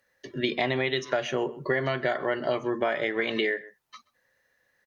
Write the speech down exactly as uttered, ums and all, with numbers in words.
The animated special Grandma Got Run Over by a Reindeer.